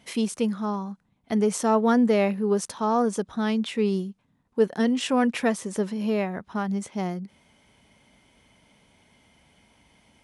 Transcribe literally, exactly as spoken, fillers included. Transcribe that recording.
feasting hall, and they saw one there who was tall as a pine tree, with unshorn tresses of hair upon his head.